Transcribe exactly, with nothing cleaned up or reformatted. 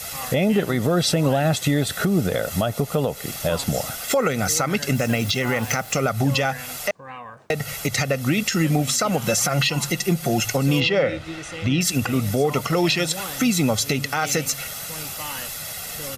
Aimed at reversing last year's coup there, Michael Kaloki has more. Following a summit in the Nigerian capital, Abuja, it had agreed to remove some of the sanctions it imposed on Niger. These include border closures, freezing of state assets,